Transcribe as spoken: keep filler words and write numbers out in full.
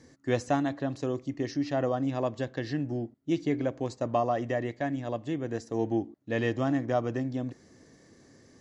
کوێستان ئەکرەم سەرۆکی پێشووی شارەوانی هەڵەبجە کە ژن بوو یەکێک لە پۆستە باڵا ئیداریەکانی هەڵەبجەی بەدەستەوە بوو. لە لێدوانێکدا بە دەنگی